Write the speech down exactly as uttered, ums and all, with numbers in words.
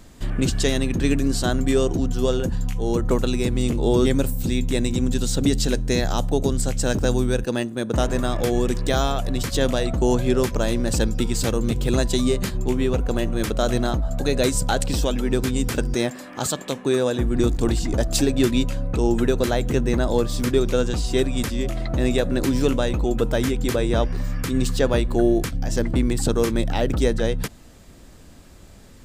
निश्चय यानी कि ट्रिगर्ड इंसान भी, और उज्ज्वल और टोटल गेमिंग और गेमर फ्लीट, यानी कि मुझे तो सभी अच्छे लगते हैं। आपको कौन सा अच्छा लगता है वो भी यार कमेंट में बता देना। और क्या निश्चय भाई को हीरो प्राइम एसएमपी की सर्वर में खेलना चाहिए वो भी यार कमेंट में बता देना। ओके गाइस, आज की इस वाली वीडियो को यहीं रखते हैं। आशा तो आपको ये वाली वीडियो थोड़ी सी अच्छी लगी होगी, तो वीडियो को लाइक कर देना और इस वीडियो को ज़्यादा से शेयर कीजिए, यानी कि अपने उज्ज्वल भाई को बताइए कि भाई आप निश्चय भाई को एसएमपी में सर्वर में ऐड किया जाए।